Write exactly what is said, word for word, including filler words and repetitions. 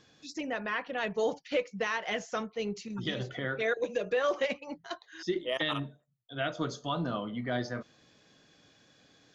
Interesting that Mac and I both picked that as something to yeah, use pair. pair with a building. See, yeah. and that's what's fun though. You guys have